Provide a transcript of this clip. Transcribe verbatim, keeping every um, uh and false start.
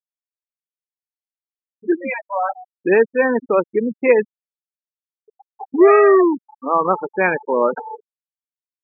There's Santa Claus. Give me a kiss. Woo! Oh, enough of Santa Claus.